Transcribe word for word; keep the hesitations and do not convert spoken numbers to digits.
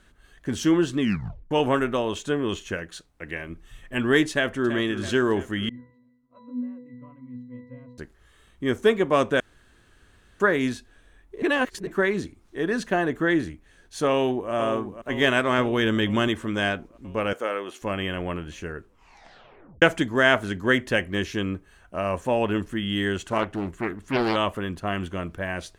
Consumers need twelve hundred dollars stimulus checks again, and rates have to remain at zero for years. You know, think about that phrase. You know, it's crazy. It is kind of crazy. So, uh, again, I don't have a way to make money from that, but I thought it was funny and I wanted to share it. Jeff DeGraff is a great technician. Uh, followed him for years, talked to him fairly often in times gone past.